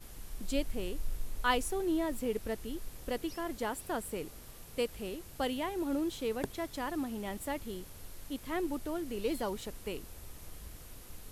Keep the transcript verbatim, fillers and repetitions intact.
जेथे आयसोनियाझिडप्रती प्रतिकार जास्त असेल तेथे पर्याय म्हणून शेवटच्या चार महिन्यांसाठी इथॅम्बुटोल दिले जाऊ शकते.